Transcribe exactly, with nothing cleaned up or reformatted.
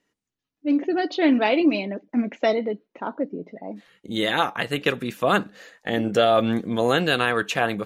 Thanks so much for inviting me, and I'm excited to talk with you today. Yeah, I think it'll be fun. And um, Melinda and I were chatting